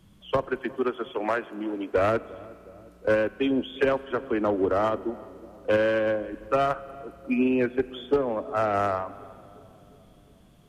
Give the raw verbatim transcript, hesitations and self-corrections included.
Só a prefeitura já são mais de mil unidades. É, tem um C E L que já foi inaugurado. É, está em execução a